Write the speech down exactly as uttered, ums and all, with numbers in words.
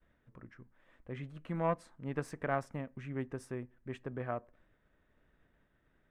Doporučuji. Takže díky moc, mějte se krásně, užívejte si, běžte běhat.